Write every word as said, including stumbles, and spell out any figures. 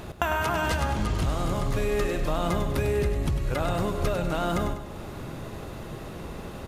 बाहों पे बाहों पे राहों पनाहों